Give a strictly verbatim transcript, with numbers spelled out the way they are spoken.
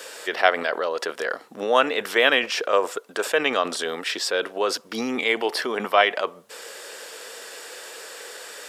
having that relative there. One advantage of defending on Zoom, she said, was being able to invite a